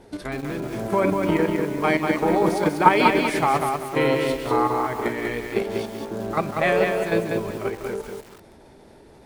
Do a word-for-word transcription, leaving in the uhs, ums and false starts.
Trennen von dir, meine große Leidenschaft, ich trage dich am Herzen, Leute.